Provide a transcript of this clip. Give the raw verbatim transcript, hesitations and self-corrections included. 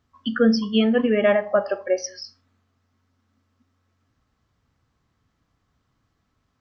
y consiguiendo liberar a cuatro presos.